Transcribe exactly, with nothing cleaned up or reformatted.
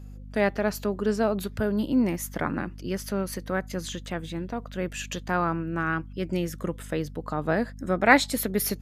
To ja teraz to ugryzę od zupełnie innej strony. Jest to sytuacja z życia wzięta, o której przeczytałam na jednej z grup facebookowych. Wyobraźcie sobie sytuację,